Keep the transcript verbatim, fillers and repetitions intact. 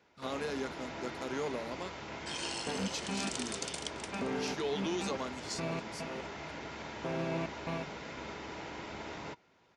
Tanrı'ya yakar, yakarıyorlar ama hiç kişi değil. Kişi olduğu zaman hiç sağlıksız.